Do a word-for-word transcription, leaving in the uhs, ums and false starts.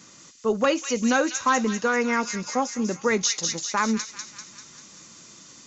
but wasted no time in going out and crossing the bridge to the sand.